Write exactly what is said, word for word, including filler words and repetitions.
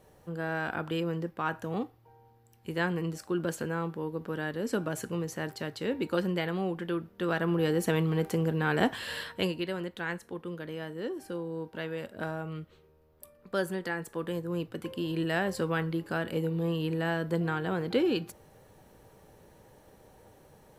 அங்கே அப்படியே வந்து பார்த்தோம். இதான் இந்த ஸ்கூல் பஸ்ஸில் தான் போக போகிறாரு. ஸோ பஸ்ஸுக்கும் விசாரிச்சாச்சு. பிகாஸ் இந்த இடமும் விட்டுட்டு விட்டு வர முடியாது செவன் மினிட்ஸுங்கிறனால. எங்ககிட்ட வந்து டிரான்ஸ்போர்ட்டும் கிடையாது. ஸோ ப்ரைவேட் பர்சனல் டிரான்ஸ்போர்ட்டும் எதுவும் இப்போதைக்கு இல்லை. ஸோ வண்டி கார் எதுவுமே இல்லாததுனால வந்துட்டு இட்ஸ்